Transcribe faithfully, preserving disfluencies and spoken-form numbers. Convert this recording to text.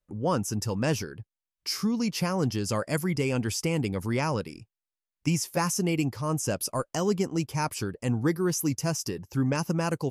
once until measured, truly challenges our everyday understanding of reality. These fascinating concepts are elegantly captured and rigorously tested through mathematical